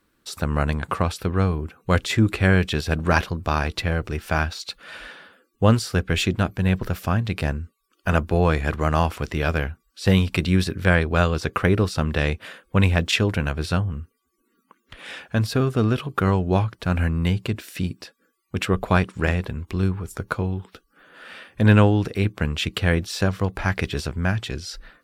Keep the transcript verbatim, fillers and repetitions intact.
them running across the road, where two carriages had rattled by terribly fast. One slipper she had not been able to find again, and a boy had run off with the other, saying he could use it very well as a cradle some day when he had children of his own. And so the little girl walked on her naked feet, which were quite red and blue with the cold. In an old apron she carried several packages of matches,